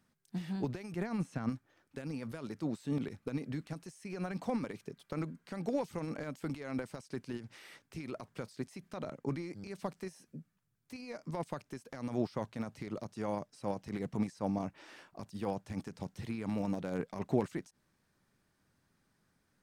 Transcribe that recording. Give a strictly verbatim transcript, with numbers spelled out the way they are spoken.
Mm-hmm. Och den gränsen, den är väldigt osynlig. Den är, du kan inte se när den kommer riktigt. Utan du kan gå från ett fungerande festligt liv till att plötsligt sitta där. Och det mm. är faktiskt... Det var faktiskt en av orsakerna till att jag sa till er på midsommar att jag tänkte ta tre månader alkoholfritt.